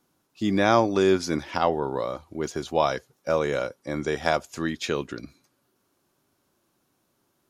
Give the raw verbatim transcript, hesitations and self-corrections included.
He now lives in Hawera with his wife, Elia, and they have three children.